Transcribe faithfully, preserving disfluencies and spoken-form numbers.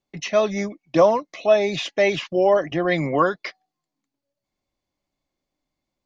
I tell you, don't play Spacewar during work?